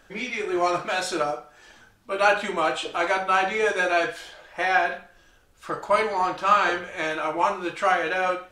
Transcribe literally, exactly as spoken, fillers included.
Immediately want to mess it up, but not too much. I got an idea that I've had for quite a long time and I wanted to try it out.